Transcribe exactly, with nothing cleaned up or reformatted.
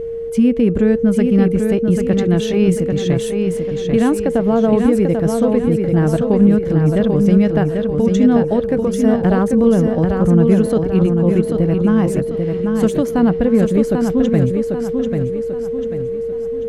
Цијете и бројот на загинатите искачи на шеесет и шест. Иранската влада објави дека советник на врховниот лидер во земјата починал откако се разболел од коронавирусот или ковид деветнаесет, со што стана првиот висок службеник.